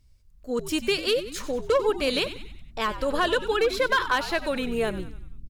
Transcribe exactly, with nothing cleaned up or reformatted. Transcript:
কোচিতে এই ছোট হোটেলে এত ভালো পরিষেবা আশা করিনি আমি!